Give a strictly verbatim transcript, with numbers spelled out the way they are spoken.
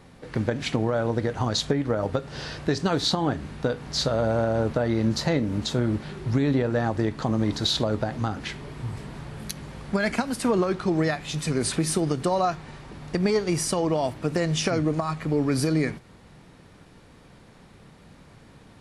Conventional rail or they get high-speed rail, but there's no sign that uh, they intend to really allow the economy to slow back much. When it comes to a local reaction to this, we saw the dollar immediately sold off, but then showed remarkable resilience.